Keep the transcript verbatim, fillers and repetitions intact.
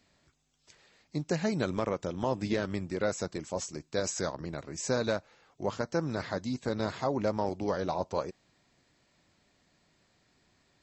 انتهينا المرة الماضية من دراسة الفصل التاسع من الرسالة، وختمنا حديثنا حول موضوع العطاء.